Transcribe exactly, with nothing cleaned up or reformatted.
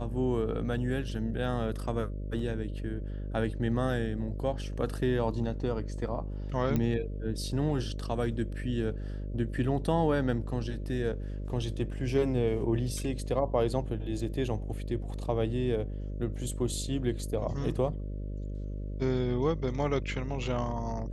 travaux, heu, manuels. J'aime bien, heu, travailler avec, heu, avec mes mains et mon corps. Je suis pas très ordinateur et cetera. Ouais. Mais, heu, sinon je travaille depuis, heu, depuis longtemps, ouais, même quand j'étais, heu, quand j'étais plus jeune, heu, au lycée et cetera, par exemple, les étés, j'en profitais pour travailler, heu, le plus possible et cetera. Et Mmh. toi? Heu, ouais, ben, moi là actuellement j'ai un